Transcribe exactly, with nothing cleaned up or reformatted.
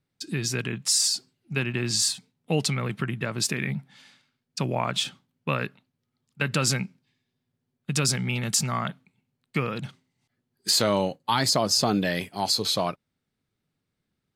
is that it's that it is ultimately pretty devastating to watch, but that doesn't it doesn't mean it's not good. So I saw it Sunday, also saw it